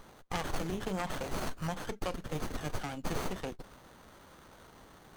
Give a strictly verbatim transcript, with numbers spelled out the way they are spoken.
After leaving office, Moffat dedicated her time to civics.